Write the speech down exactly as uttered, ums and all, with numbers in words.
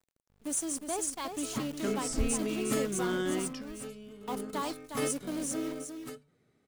This is best appreciated by considering the examples of type physicalism,